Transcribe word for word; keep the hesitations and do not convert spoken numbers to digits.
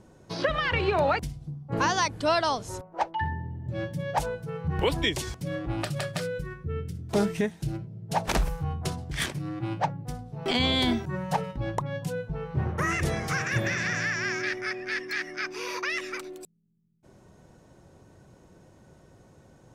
What's the matter, you? I like turtles. What's this? Okay. Eh.